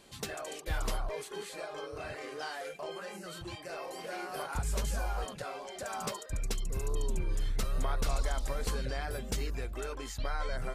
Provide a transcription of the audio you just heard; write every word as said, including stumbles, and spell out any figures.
No, no, my old school Chevrolet, like over the hills we go, dog. I saw some dope, dog. Ooh, my car got personality. The grill be smiling. Her